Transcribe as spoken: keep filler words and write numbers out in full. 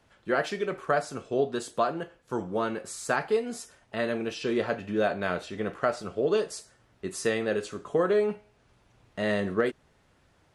You're actually going to press and hold this button for one second, and I'm going to show you how to do that now. So you're going to press and hold it. It's saying that it's recording, and right